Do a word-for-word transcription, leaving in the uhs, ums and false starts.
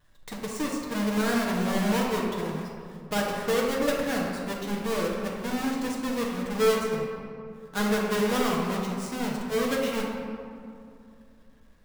To persist in demanding more moderate terms, by the favourable accounts which he heard of Henry's disposition towards him, and of the alarm which it seized all the